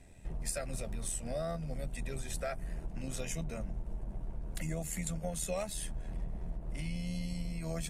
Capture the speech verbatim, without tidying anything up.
está nos abençoando, o momento de Deus está nos ajudando. E eu fiz um consórcio e hoje